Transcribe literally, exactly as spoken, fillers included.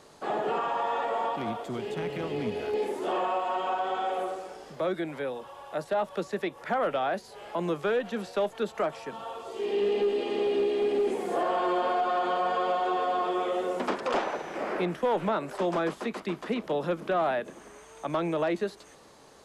To attack Elmina. Bougainville, a South Pacific paradise on the verge of self-destruction. In twelve months, almost sixty people have died. Among the latest,